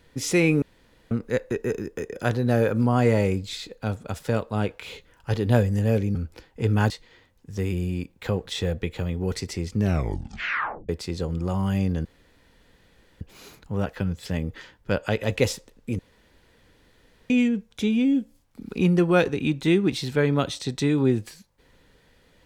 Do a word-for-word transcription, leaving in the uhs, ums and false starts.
Seeing, um, uh, uh, I don't know, at my age, I've, I felt like, I don't know, in the early, imagine the culture becoming what it is now. It is online and all that kind of thing. But I, I guess, you know, do you, do you, in the work that you do, which is very much to do with